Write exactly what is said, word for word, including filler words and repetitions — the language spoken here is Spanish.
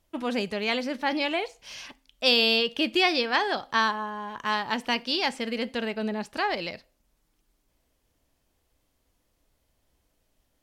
grupos editoriales españoles. Eh, ¿Qué te ha llevado a, a, hasta aquí a ser director de Condenas Traveler?